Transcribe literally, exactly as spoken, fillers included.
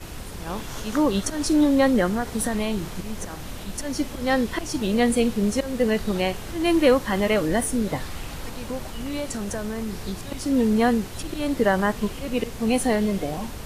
이후 이천십육 년 영화 부산의 이점, 이천십구 년 팔십이 년생 김지영 등을 통해 흥행 배우 반열에 올랐습니다. 그리고 공유의 정점은 이천십육 년 티비엔 드라마 도깨비를 통해서였는데요.